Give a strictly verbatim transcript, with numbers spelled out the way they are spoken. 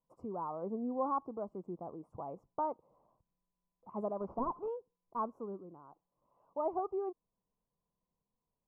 two hours, and you will have to brush your teeth at least twice. But has that ever stopped me? Absolutely not. Well, I hope you enjoyed